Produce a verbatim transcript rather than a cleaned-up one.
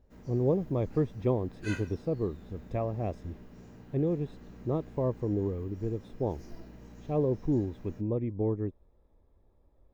On one of my first jaunts into the suburbs of Tallahassee, I noticed, not far from the road, a bit of swamp, shallow pools with muddy borders.